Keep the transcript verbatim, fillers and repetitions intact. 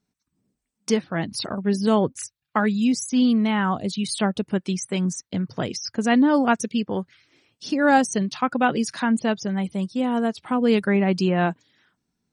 difference or results are you seeing now as you start to put these things in place? Because I know lots of people hear us and talk about these concepts and they think, yeah, that's probably a great idea.